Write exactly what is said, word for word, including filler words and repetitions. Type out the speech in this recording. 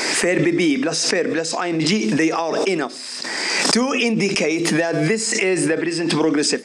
verb be plus verb plus ing, they are enough to indicate that this is the present progressive.